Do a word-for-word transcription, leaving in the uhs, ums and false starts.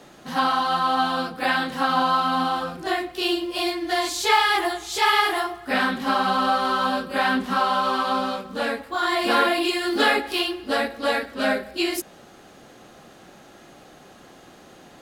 Groundhog, groundhog, lurking in the shadow, shadow. Groundhog, groundhog, lurk. Why are you lurking? Lurk, lurk, lurk. You